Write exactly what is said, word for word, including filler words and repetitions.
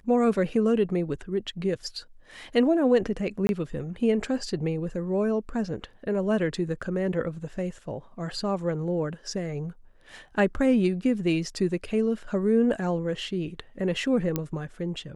Moreover, he loaded me with rich gifts, and when I went to take leave of him, he entrusted me with a royal present and a letter to the Commander of the Faithful, our sovereign lord, saying, I pray you give these to the Caliph Harun al-Rashid, and assure him of my friendship.